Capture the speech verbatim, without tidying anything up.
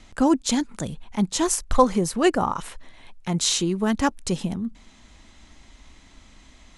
Go gently and just pull his wig off." And she went up to him.